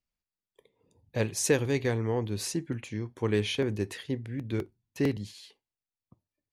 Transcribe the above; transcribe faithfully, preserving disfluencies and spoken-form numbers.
Elles servent également de sépulture pour les chefs des tribus de Thélie.